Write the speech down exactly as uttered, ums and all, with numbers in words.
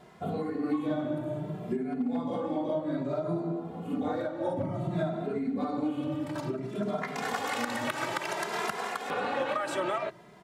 seluruh Indonesia dengan motor-motor yang baru supaya operasinya lebih bagus, lebih cepat. Operasional